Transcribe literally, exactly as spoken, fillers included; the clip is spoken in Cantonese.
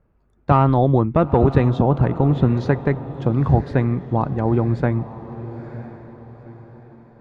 但我們不保證所提供訊息的準確性或有用性